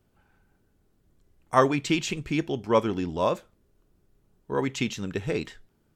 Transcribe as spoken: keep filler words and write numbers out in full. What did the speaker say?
Are we teaching people brotherly love, or are we teaching them to hate?